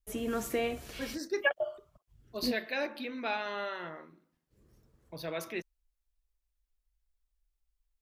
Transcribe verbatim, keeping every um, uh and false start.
sí, no sé. Pues es que, o sea, cada quien va, o sea, vas creciendo